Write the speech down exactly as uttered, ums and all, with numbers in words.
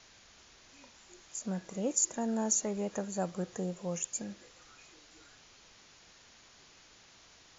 смотреть страна советов забытые вожди